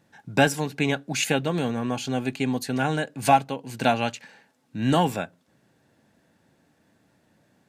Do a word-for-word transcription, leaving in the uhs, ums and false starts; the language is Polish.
bez wątpienia uświadomią nam nasze nawyki emocjonalne, warto wdrażać nowe.